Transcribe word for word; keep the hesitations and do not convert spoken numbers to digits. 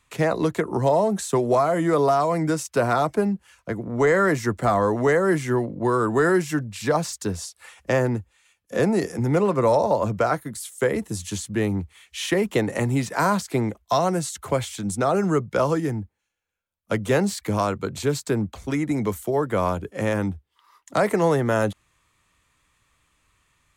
can't look at wrong. So why are you allowing this to happen? Like, where is your power? Where is your word? Where is your justice? And in the, in the middle of it all, Habakkuk's faith is just being shaken, and he's asking honest questions, not in rebellion against God, but just in pleading before God. And I can only imagine